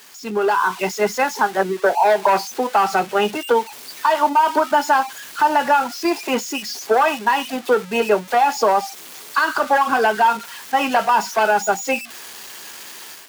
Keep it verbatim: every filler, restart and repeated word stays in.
simula ang S S S hanggang nitong August two thousand twenty-two ay umabot na sa halagang fifty-six point nine two billion pesos ang kabuuang halagang nailabas para sa